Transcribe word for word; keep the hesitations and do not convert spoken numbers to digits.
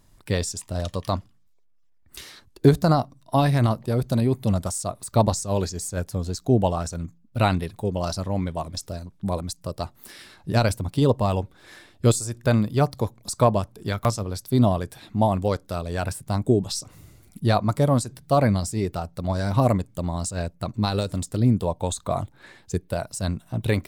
keissistä. Ja tota, yhtenä aiheena ja yhtenä juttuna tässä Skabassa oli siis se, että se on siis kuubalaisen brändin, kuubalaisen rommivalmistajan valmistata järjestämä kilpailu, jossa sitten jatkoskabat ja kansainväliset finaalit maan voittajalle järjestetään Kuubassa. Ja mä kerron sitten tarinan siitä, että mua jäi harmittamaan se, että mä en löytänyt sitä lintua koskaan sitten sen drink